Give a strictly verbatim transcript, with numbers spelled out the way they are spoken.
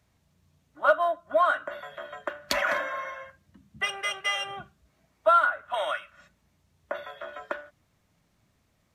Level one. Ding, ding, ding. Five points.